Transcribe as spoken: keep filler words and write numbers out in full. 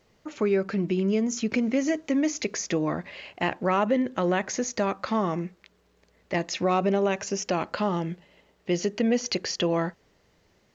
For your convenience, you can visit the Mystic Store at robin alexis dot com. That's robin alexis dot com. Visit the Mystic Store.